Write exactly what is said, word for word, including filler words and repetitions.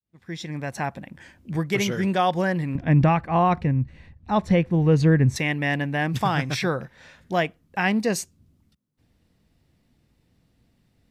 appreciating that's happening. We're getting sure. Green Goblin and, and Doc Ock, and I'll take the Lizard and Sandman and them. Fine, sure. Like, I'm just...